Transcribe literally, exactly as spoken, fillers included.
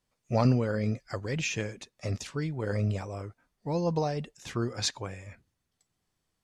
One wearing a red shirt and three wearing yellow rollerblade through a square.